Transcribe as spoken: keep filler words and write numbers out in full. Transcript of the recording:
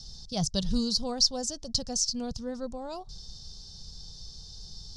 Yes, but whose horse was it that took us to North Riverboro?